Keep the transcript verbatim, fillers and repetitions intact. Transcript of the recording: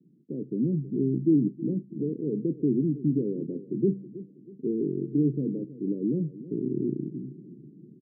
Daha sonra e, değiştiler ve orada projenin ikinci ayağı başladı. E, bireysel başvurularla e,